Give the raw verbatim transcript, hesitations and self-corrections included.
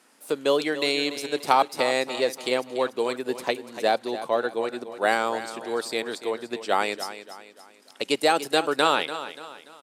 familiar names in the top ten. He has Cam Ward going to the Titans, Abdul Carter going to the Browns, Shedeur Sanders going to the Giants. I get down to number nine.